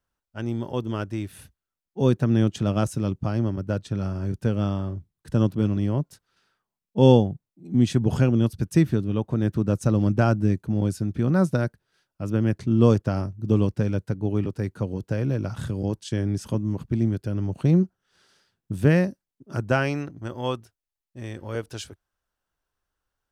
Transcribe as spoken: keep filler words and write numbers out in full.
אני מאוד מעדיף או את המניות של הראסל אלפיים, המדד של היותר הקטנות בינוניות, או מי שבוחר מניות ספציפיות ולא קונה תעודת סל או מדד כמו אס אנד פי או נסדק, אז באמת לא את הגדולות האלה, את הגורילות היקרות האלה, אלא אחרות שנסחרות במכפילים יותר נמוכים, ועדיין מאוד אה, אוהב את השווקים.